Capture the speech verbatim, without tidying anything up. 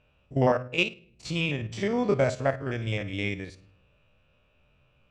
who are eighteen and two, the best record in the N B A this